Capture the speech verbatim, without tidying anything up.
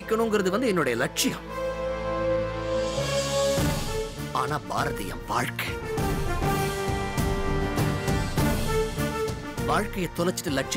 வைக்கணுங்கிறது வந்து என்னுடைய லட்சியம். ஆனா பாரதி என் வாழ்க்கை வாழ்க்கையை தொலைச்சிட்டு லட்சியம்